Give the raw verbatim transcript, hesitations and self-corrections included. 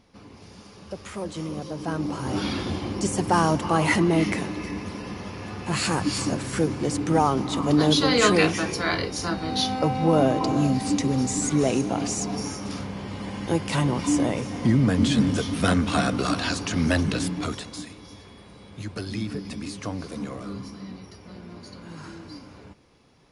The progeny of a vampire, disavowed by her maker. Perhaps a fruitless branch of a noble tree. I'm sure you'll get better at it, Savage. A word used to enslave us. I cannot say. You mentioned that vampire blood has tremendous potency. You believe it to be stronger than your own?